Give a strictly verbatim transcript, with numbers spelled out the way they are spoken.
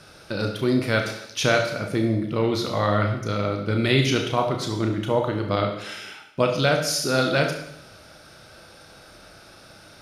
uh, TwinCAT chat. I think those are the, the major topics we're going to be talking about. But let's uh, let's